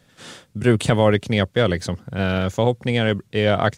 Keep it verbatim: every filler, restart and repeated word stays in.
brukar vara det knepiga liksom. Eh, förhoppningar är, är